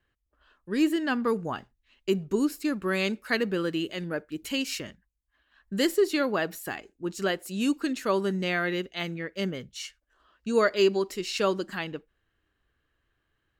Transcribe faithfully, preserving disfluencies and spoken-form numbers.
Reason number one, it boosts your brand credibility and reputation. This is your website, which lets you control the narrative and your image. You are able to show the kind of